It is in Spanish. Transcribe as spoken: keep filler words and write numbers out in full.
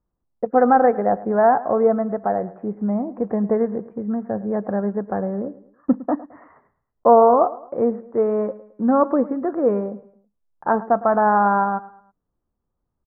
De forma recreativa, obviamente para el chisme, que te enteres de chismes así a través de paredes. O, este, no, pues siento que hasta para